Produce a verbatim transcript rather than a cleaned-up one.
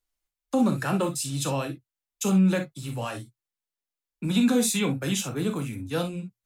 都能揀到自在，盡力而為。唔應該使用比賽嘅一個原因